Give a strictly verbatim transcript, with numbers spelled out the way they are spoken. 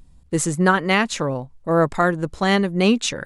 This is not natural or a part of the plan of nature.